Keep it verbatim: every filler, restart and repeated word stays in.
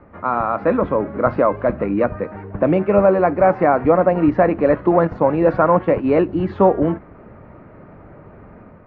a hacerlo. So, gracias, Oscar, te guiaste. También quiero darle las gracias a Jonathan Irizarry, que él estuvo en sonido esa noche y él hizo un